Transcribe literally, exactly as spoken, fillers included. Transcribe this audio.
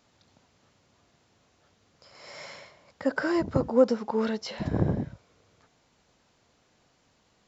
какая погода в городе